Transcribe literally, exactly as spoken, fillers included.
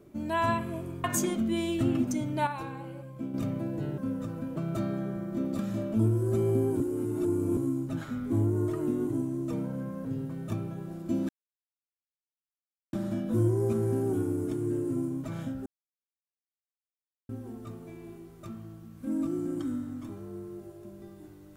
Not to be denied. Ooh, ooh. Ooh, ooh.